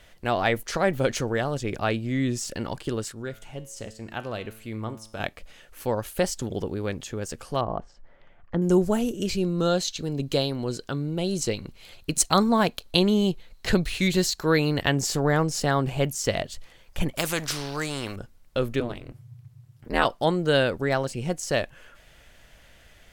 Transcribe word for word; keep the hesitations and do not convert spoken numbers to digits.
Now, I've tried virtual reality. I used an Oculus Rift headset in Adelaide a few months back for a festival that we went to as a class, and the way it immersed you in the game was amazing. It's unlike any computer screen and surround sound headset can ever dream of doing. Now, on the reality headset,